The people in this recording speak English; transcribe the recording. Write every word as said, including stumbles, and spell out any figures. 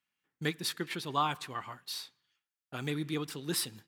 Make the scriptures alive to our hearts. Uh, may we be able to listen